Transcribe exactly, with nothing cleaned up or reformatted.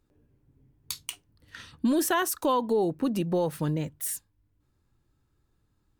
Musa score goal put the ball for net.